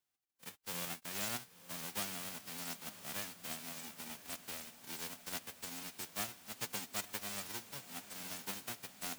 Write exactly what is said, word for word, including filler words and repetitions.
toda la callada, con lo cual no vemos ninguna transparencia, no vemos democracia y vemos que la gestión municipal no se comparte con los grupos, más teniendo en cuenta que está